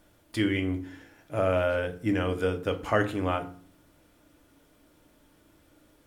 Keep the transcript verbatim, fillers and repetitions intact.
doing, uh, you know, the, the parking lot